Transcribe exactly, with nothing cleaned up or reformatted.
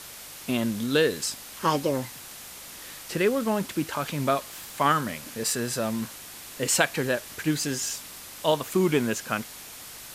and Liz. Hi there. Today we're going to be talking about farming. This is um, a sector that produces all the food in this country.